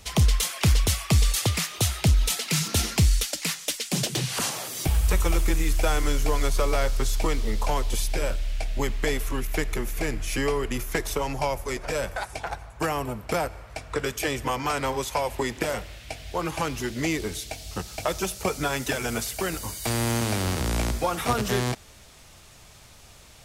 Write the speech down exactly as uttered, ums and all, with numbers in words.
Take a look at these diamonds, wrong as a life for squinting, can't just stare. We're babe through thick and thin, she already fixed so I'm halfway there. Brown and bad, could've changed my mind, I was halfway there. one hundred meters, I just put nine gal in a sprinter. one hundred